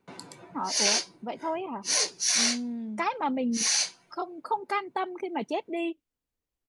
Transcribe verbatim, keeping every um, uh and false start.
Hỏi: "Ủa, vậy thôi á hả?" Ừm, Ừm. cái mà mình không không cam tâm khi mà chết đi